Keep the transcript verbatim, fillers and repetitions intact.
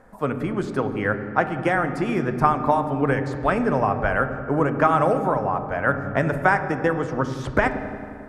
But if he was still here, I could guarantee you that Tom Coughlin would have explained it a lot better. It would have gone over a lot better. And the fact that there was respect